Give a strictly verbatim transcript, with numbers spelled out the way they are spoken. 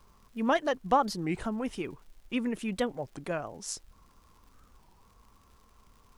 You might let Bubs and me come with you, even if you don't want the girls.